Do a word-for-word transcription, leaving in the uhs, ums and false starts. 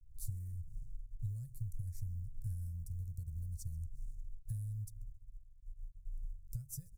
Q, light compression and a little bit of limiting, and that's it.